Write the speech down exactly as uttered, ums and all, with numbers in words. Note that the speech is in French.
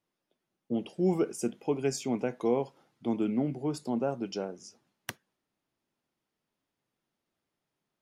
On trouve cette progression d'accords dans de nombreux standards de jazz.